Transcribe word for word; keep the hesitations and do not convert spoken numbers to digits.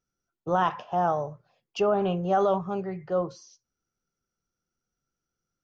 Black hell, joining yellow hungry ghosts.